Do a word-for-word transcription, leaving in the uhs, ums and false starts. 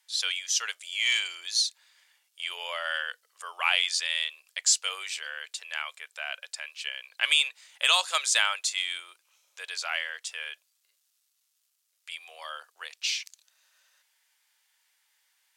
So you sort of use your Verizon exposure to now get that attention. I mean, it all comes down to the desire to be more rich.